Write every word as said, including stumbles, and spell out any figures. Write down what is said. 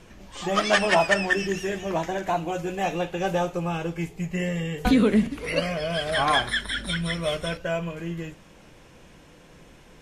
দেখেন না মোর ভাতার মরি দিয়েছে, মোর ভাতার কাম করার জন্য এক লাখ টাকা দাও তোমার আরো কিস্তিতে। কি করে মোর ভাতারটা মরি গেছে।